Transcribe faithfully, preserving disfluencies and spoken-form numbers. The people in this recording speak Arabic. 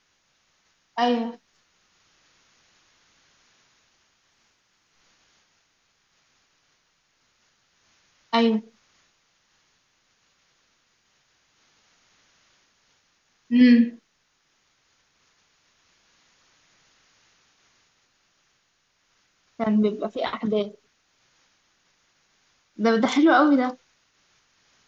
ايوه. ايوه. امم. كان بيبقى فيه احداث. ده ده حلو قوي ده.